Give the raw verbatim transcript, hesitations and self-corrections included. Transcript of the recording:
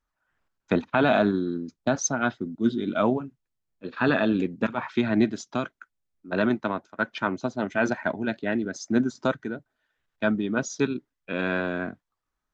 في الحلقة التاسعة في الجزء الأول، الحلقة اللي اتذبح فيها نيد ستارك. ما دام أنت ما اتفرجتش على المسلسل أنا مش عايز أحرقهولك يعني، بس نيد ستارك ده كان بيمثل آه